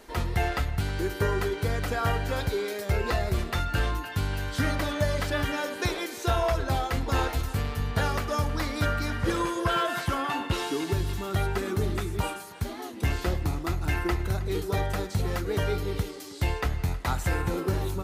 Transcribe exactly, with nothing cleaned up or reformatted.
before we get out of here. Yeah. Tribulation has been so long, but ever we give you our strong. The West must perish. Touch of Mama Africa is what I cherish. I said the West must